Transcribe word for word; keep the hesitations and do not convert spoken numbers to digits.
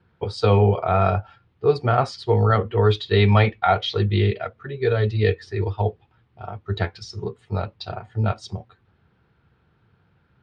So uh, those masks when we're outdoors today might actually be a pretty good idea because they will help uh, protect us a little from that, uh, from that smoke.